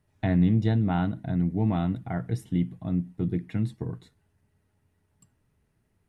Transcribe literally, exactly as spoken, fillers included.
An Indian man and woman are asleep on public transport.